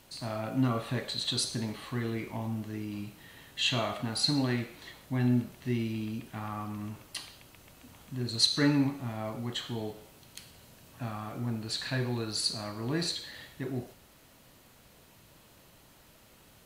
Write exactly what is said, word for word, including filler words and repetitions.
uh, no effect, it's just spinning freely on the shaft. Now similarly, when the um, there's a spring uh, which will, uh, when this cable is uh, released, it will